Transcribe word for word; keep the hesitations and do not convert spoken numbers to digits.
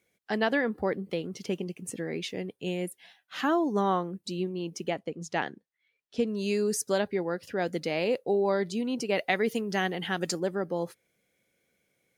Another important thing to take into consideration is how long do you need to get things done? Can you split up your work throughout the day, or do you need to get everything done and have a deliverable